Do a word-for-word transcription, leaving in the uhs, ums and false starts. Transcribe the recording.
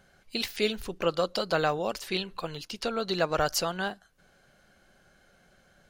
Il film fu prodotto dalla World Film con il titolo di lavorazione